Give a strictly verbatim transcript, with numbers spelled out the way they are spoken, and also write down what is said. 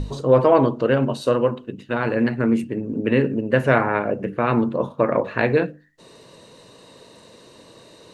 بص، هو طبعا الطريقة مؤثرة برضه في الدفاع، لأن إحنا مش بن... بن- بندافع دفاع متأخر أو حاجة.